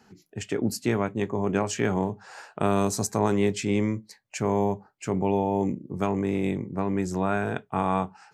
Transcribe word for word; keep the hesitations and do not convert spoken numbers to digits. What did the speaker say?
ešte uctievať niekoho ďalšieho sa stala niečím, čo, čo bolo veľmi, veľmi zlé a